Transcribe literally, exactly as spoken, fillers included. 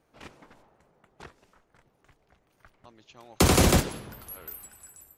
他没枪我。哎。